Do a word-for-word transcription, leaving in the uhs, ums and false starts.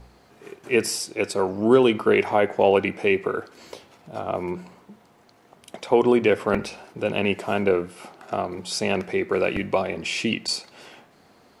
it's it's a really great high quality paper, um, totally different than any kind of um, sandpaper that you'd buy in sheets.